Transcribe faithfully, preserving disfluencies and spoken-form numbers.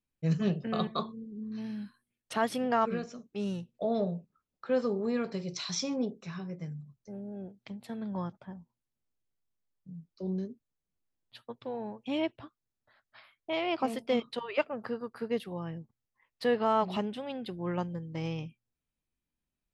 되는 거야. 음, 그래서, 자신감이, 어, 그래서 오히려 되게 자신 있게 하게 되는 것 같아. 음, 괜찮은 것 같아요. 음, 너는? 저도 해외파? 해외 갔을 때 해봐. 저 약간 그거, 그게 좋아요. 저희가 응? 관중인지 몰랐는데,